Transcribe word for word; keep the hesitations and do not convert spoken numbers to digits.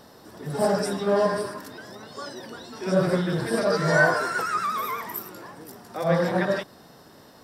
Effectivement, c'est un film très intéressant avec un quatrième.